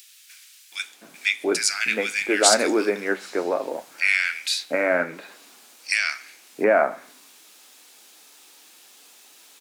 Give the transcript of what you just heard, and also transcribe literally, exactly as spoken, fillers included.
with, make, with design, it, make, within design it within your skill level. And, and yeah. Yeah.